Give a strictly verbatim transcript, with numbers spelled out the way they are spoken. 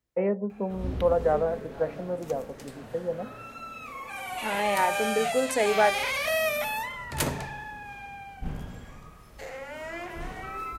ये तो तुम थोड़ा ज़्यादा डिप्रेशन में भी जा सकती थी, सही है ना? हाँ यार तुम बिल्कुल सही बात